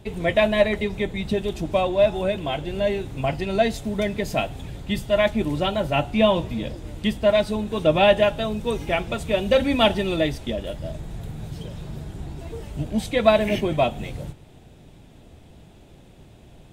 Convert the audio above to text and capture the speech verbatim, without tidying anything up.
एक Meta narrative के पीछे जो छुपा हुआ है वो है मार्जिनलाइज मार्जिनलाइज स्टूडेंट के साथ किस तरह की रोजाना जातियाँ होती है, किस तरह से उनको दबाया जाता है, उनको कैंपस के अंदर भी मार्जिनलाइज किया जाता है, उसके बारे में कोई बात नहीं करता।